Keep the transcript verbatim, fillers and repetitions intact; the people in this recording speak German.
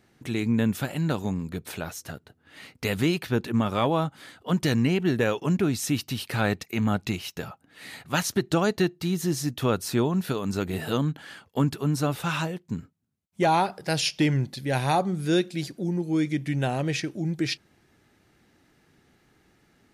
grundlegenden Veränderungen gepflastert. Der Weg wird immer rauer und der Nebel der Undurchsichtigkeit immer dichter. Was bedeutet diese Situation für unser Gehirn und unser Verhalten? Ja, das stimmt. Wir haben wirklich unruhige, dynamische, unbestimmte